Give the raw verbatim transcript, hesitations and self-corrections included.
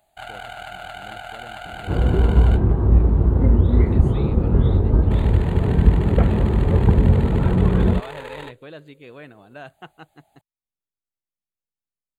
Así que bueno, anda.